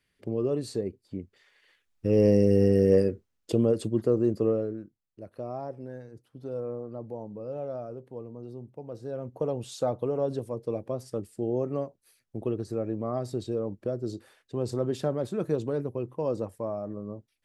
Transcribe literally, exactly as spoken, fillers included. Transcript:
pomodori secchi, e insomma, ci ho buttato dentro la, la carne, tutto era una bomba. Allora dopo l'ho mangiato un po', ma c'era ancora un sacco. Allora oggi ho fatto la pasta al forno con quello che c'era rimasto, c'era un piatto, insomma, sulla besciamella, solo che ho sbagliato qualcosa a farlo, no?